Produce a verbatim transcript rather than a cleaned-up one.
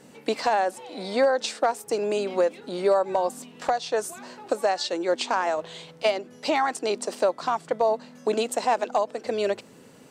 because you're trusting me with your most precious possession, your child. And parents need to feel comfortable. We need to have an open communication.